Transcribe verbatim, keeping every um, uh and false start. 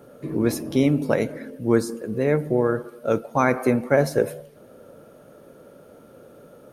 with gameplay was therefore uh, quite impressive.